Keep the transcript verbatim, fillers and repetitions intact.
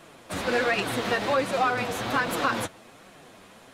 For the race, if their boys or orange sometimes cut